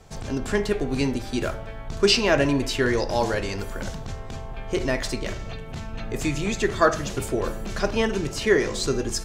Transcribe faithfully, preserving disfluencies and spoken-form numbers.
and the print tip will begin to heat up, pushing out any material already in the printer. Hit next again. If you've used your cartridge before, cut the end of the material so that it's